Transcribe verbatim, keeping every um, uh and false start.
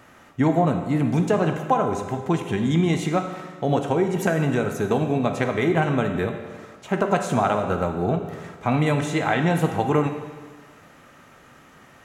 요거는 이 문자가 좀 폭발하고 있어요. 보십시오. 이미애 씨가 어머 저희 집 사연인 줄 알았어요. 너무 공감. 제가 매일 하는 말인데요. 찰떡같이 좀 알아봐달라고. 박미영 씨 알면서 더 그런